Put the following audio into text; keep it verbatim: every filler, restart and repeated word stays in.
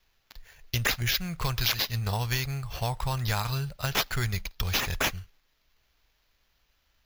Inzwischen konnte sich in Norwegen Håkon Jarl als König durchsetzen.